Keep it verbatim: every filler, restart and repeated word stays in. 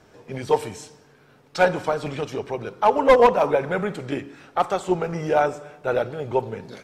in his office, trying to find solution to your problem. I wonder what that we are remembering today, after so many years that they have been in government.